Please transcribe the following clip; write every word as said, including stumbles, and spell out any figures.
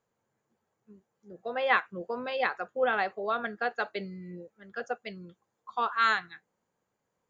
หนูก็ไม่อยากหนูก็ไม่อยากจะพูดอะไรเพราะว่ามันก็จะเป็นมันก็จะเป็นข้ออ้างอะ